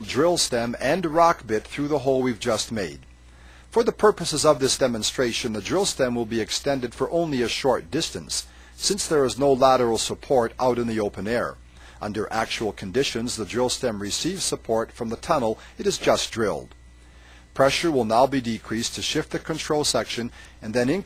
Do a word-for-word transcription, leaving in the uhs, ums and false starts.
drill stem and rock bit through the hole we've just made. For the purposes of this demonstration, the drill stem will be extended for only a short distance, since there is no lateral support out in the open air. Under actual conditions, the drill stem receives support from the tunnel it is just drilled. Pressure will now be decreased to shift the control section and then increase